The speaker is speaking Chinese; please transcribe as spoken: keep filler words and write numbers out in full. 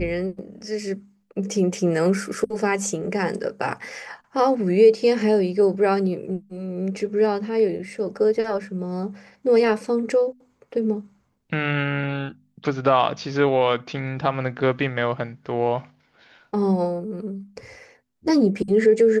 人就是挺挺能抒抒发情感的吧。啊，五月天还有一个我不知道你你你知不知道，他有一首歌叫什么《诺亚方舟》，对吗？嗯，不知道，其实我听他们的歌并没有很多。嗯，那你平时就是